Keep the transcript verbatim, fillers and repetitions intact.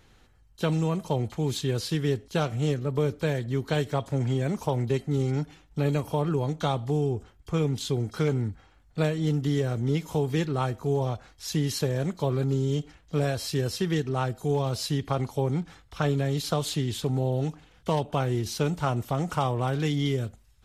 จำนวนของผู้เสียชีวิตจากเหตุระเบิดแตกอยู่ใกล้กับโรงเรียนของเด็กหญิงในนครหลวงกาบูเพิ่มสูงขึ้นและอินเดียมีโควิดหลายกว่า สี่แสน กรณีและเสียชีวิตหลายกว่า สี่พัน คนภายในยี่สิบสี่ชั่วโมงต่อไปเชิญท่านฟังข่าวรายละเอียด